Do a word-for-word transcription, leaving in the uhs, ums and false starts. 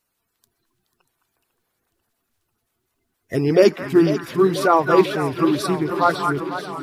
And you make it through, through salvation, through receiving Christ.